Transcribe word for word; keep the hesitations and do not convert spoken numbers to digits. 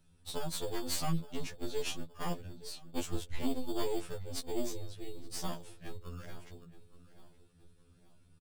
Sansa had some interposition of Providence, which was paving the way for Vespasian's being himself emperor afterward.